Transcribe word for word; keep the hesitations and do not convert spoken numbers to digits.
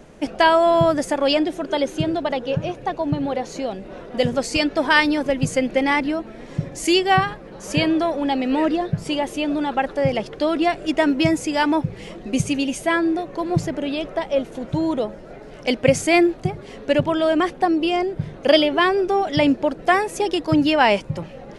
He estado desarrollando y fortaleciendo para que esta conmemoración de los doscientos años del Bicentenario siga siendo una memoria, siga siendo una parte de la historia y también sigamos visibilizando cómo se proyecta el futuro, el presente, pero por lo demás también relevando la importancia que conlleva esto.